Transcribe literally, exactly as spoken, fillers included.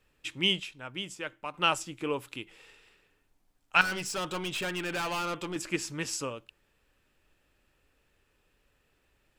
míč na víc jak patnáct kilovky. A navíc na tom míči ani nedává anatomicky smysl.